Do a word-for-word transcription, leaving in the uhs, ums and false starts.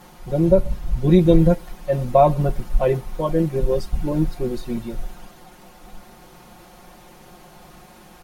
Gandak, Burhi Gandak and Bagmati are important rivers flowing through this region.